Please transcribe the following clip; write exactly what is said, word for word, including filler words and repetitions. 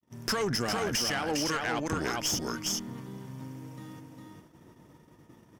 ProDrive, Pro shallow water, shallow water outboards.